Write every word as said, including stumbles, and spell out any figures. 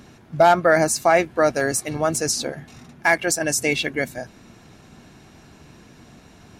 Bamber has five brothers and one sister, actress Anastasia Griffith.